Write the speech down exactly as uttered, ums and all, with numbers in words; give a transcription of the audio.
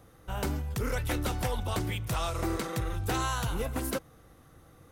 Ракета, бомба, петарда.